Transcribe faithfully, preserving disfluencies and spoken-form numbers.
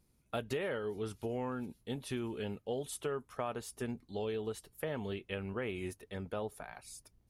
Adair was born into an Ulster Protestant Loyalist family and raised in Belfast.